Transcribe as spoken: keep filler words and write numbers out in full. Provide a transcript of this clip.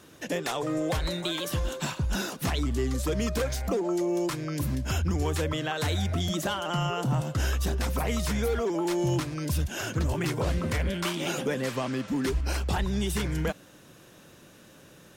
And I want this violence when me touch down. No say me la like peace ah. Shut up fly to your lungs. No me gun them beat. Whenever me pull up pan the simbra.